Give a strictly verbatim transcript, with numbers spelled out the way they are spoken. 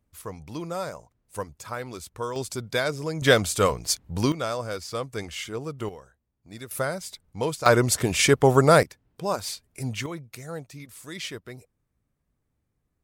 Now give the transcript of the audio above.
From Blue Nile. From timeless pearls to dazzling gemstones, Blue Nile has something she'll adore. Need it fast? Most items can ship overnight. Plus, enjoy guaranteed free shipping